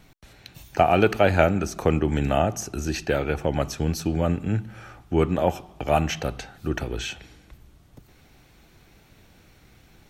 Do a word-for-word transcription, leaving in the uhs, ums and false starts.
Da alle drei Herren des Kondominats sich der Reformation zuwandten, wurden auch Ranstadt lutherisch.